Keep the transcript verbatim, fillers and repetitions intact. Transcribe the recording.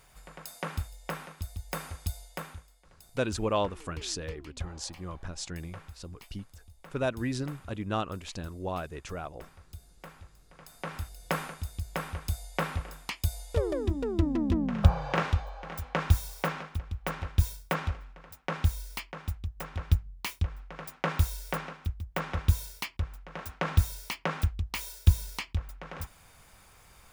That is what all the French say, returned Signor Pastrini, somewhat piqued. For that reason, I do not understand why they travel.